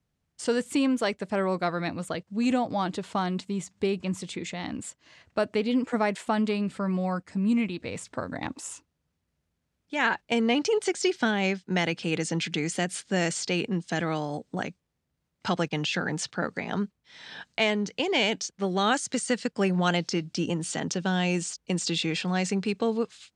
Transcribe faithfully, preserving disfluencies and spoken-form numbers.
So it seems like the federal government was like, we don't want to fund these big institutions, but they didn't provide funding for more community-based programs. Yeah. In nineteen sixty-five, Medicaid is introduced. That's the state and federal, like, public insurance program. And in it, the law specifically wanted to de-incentivize institutionalizing people